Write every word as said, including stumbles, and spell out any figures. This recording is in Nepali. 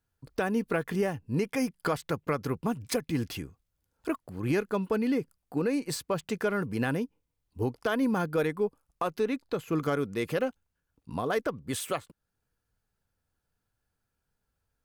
भुक्तानी प्रक्रिया निकै कष्टप्रद रूपमा जटिल थियो, र कुरियर कम्पनीले कुनै स्पष्टीकरण बिना नै भुक्तानी माग गरेको अतिरिक्त शुल्कहरू देखेर मलाई त विश्वास